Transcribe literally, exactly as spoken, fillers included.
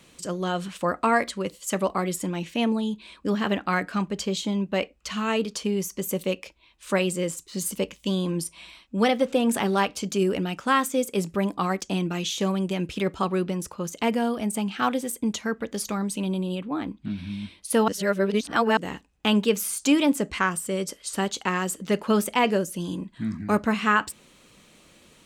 a love for art with several artists in my family. We'll have an art competition, but tied to specific phrases, specific themes. One of the things I like to do in my classes is bring art in by showing them Peter Paul Rubens' Quos Ego and saying, how does this interpret the storm scene in Aeneid one? Mm-hmm. So observe how well that. And give students a passage such as the Quos Ego scene, mm-hmm. or perhaps